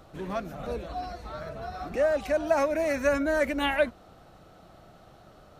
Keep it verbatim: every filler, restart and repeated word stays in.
قال كله وريثه ما قنع